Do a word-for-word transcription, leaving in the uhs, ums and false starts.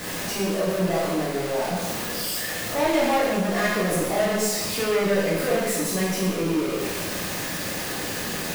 to open back on the wall. Claudia Hartman has been active as an artist, curator, and critic since nineteen eighty-eight.